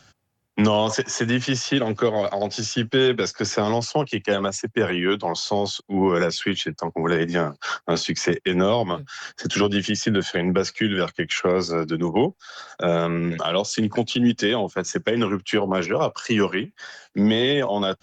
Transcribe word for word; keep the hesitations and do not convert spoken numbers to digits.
Non, c'est c'est difficile encore à anticiper parce que c'est un lancement qui est quand même assez périlleux dans le sens où euh, la Switch étant, comme vous l'avez dit, un, un succès énorme, c'est toujours difficile de faire une bascule vers quelque chose de nouveau. Euh, alors c'est une continuité en fait, c'est pas une rupture majeure a priori, mais on a